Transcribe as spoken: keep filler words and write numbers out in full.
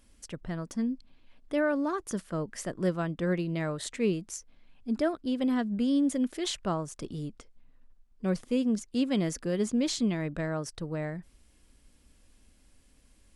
Mister Pendleton, there are lots of folks that live on dirty, narrow streets and don't even have beans and fish balls to eat, nor things even as good as missionary barrels to wear.